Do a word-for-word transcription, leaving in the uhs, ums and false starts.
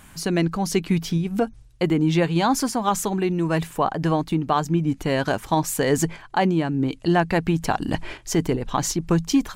Semaine consécutive, des Nigériens se sont rassemblés une nouvelle fois devant une base militaire française à Niamey, la capitale. C'étaient les principaux titres